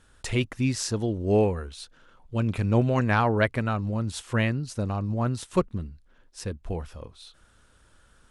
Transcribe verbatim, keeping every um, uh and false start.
Take these civil wars. One can no more now reckon on one's friends than on one's footmen, said Porthos.